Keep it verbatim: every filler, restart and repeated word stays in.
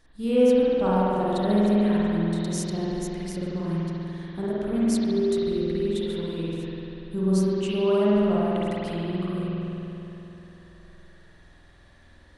Years went by without anything happening to disturb his peace of mind, and the prince grew to be a beautiful youth, who was the joy and pride of the king and queen.